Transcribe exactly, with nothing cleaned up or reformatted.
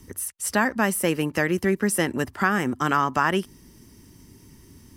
Start by saving thirty-three percent with Prime on all body